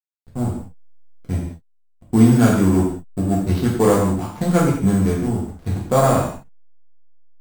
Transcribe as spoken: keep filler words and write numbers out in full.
어, 네. 보이는 라디오로 보고 계실 거라고 막 생각이 드는데도 계속 따라